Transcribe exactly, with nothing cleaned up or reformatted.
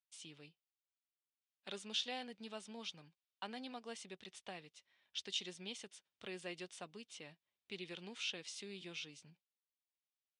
Сивой. Размышляя над невозможным, она не могла себе представить, что через месяц произойдет событие, перевернувшее всю ее жизнь.